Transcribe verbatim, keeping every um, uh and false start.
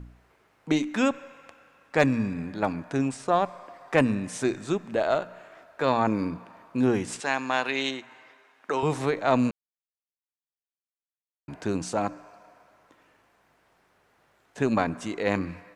bị cướp, cần lòng thương xót, cần sự giúp đỡ. Còn người Sa-ma-ri đối với ông thương xót. Thương bạn chị em,